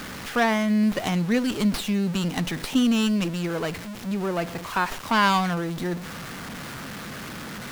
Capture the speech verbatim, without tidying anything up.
friends and really into being entertaining. Maybe you're like, you were like the class clown, or you're